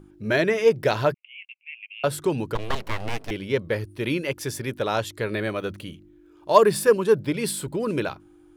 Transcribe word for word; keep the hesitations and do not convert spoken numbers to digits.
मैंने एक ग्राहक की अपने लिबास को मुकम्मल करने के लिए बेहतरीन एक्सेसरी तलाश करने में मदद की और इससे मुझे दिली सुकून मिला।